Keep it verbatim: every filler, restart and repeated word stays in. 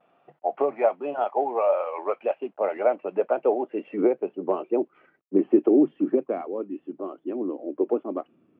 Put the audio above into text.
On peut regarder encore, euh, replacer le programme. Ça dépend trop de ses sujets et subventions. Mais c'est trop sujet à avoir des subventions. Là. On ne peut pas s'embarquer